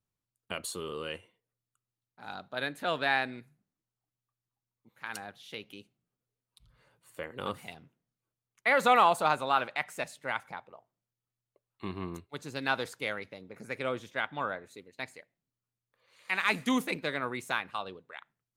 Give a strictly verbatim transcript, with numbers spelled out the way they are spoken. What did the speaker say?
Absolutely. Uh, but until then, I'm kind of shaky. Fair enough. Him. Arizona also has a lot of excess draft capital, mm-hmm. which is another scary thing because they could always just draft more wide receivers next year. And I do think they're going to re-sign Hollywood Brown.